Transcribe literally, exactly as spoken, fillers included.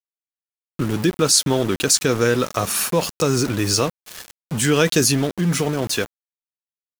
Le déplacement de Cascavel à Fortaleza durait quasiment une journée entière.